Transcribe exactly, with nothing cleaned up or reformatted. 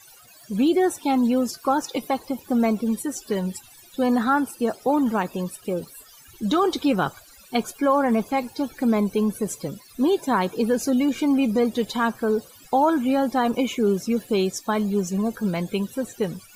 Readers can use cost-effective commenting systems to enhance their own writing skills. Don't give up. Explore an effective commenting system. MeType is a solution we built to tackle all real-time issues you face while using a commenting system.